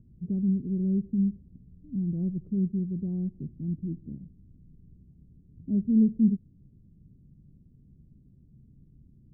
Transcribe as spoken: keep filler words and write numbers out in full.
government relations, and all the clergy of the diocese on Tuesday. As we listen to